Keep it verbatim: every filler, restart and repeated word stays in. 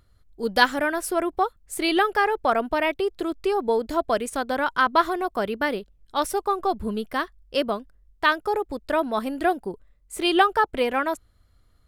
ଉଦାହରଣ ସ୍ୱରୂପ, ଶ୍ରୀଲଙ୍କାର ପରମ୍ପରାଟି ତୃତୀୟ ବୌଦ୍ଧ ପରିଷଦର ଆବାହନ କରିବାରେ ଅଶୋକଙ୍କ ଭୂମିକା ଏବଂ ତାଙ୍କର ପୁତ୍ର ମହେନ୍ଦ୍ରଙ୍କୁ ଶ୍ରୀଲଙ୍କା ପ୍ରେରଣ ।